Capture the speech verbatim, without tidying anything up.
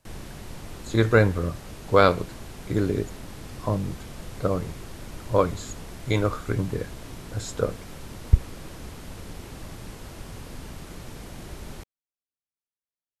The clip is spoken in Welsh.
Sir Benfro, gweld, gilydd, ond, doi, oes, un o'ch ffrindiau, ystod.